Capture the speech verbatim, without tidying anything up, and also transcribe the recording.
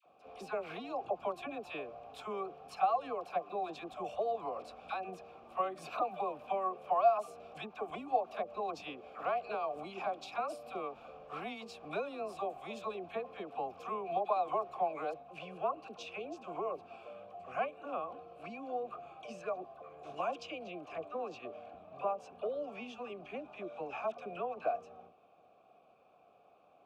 It's a real opportunity to tell your technology to whole world. And for example, for, for us, with the Vivo technology, right now we have chance to reach millions of visually impaired people through Mobile World Congress. We want to change the world. Right now, Vivo is a life-changing technology, but all visually impaired people have to know that.